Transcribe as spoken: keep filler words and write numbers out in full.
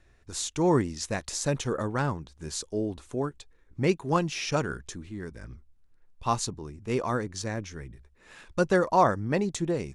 The stories that center around this old fort make one shudder to hear them. Possibly they are exaggerated, but there are many today